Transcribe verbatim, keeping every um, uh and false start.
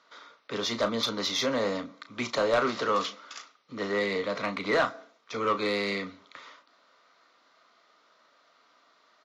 pero sí también son decisiones vistas de árbitros desde la tranquilidad. Yo creo que